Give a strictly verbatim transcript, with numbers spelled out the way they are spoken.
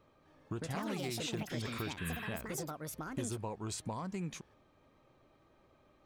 Retaliation in the Christian text is about responding, is about responding to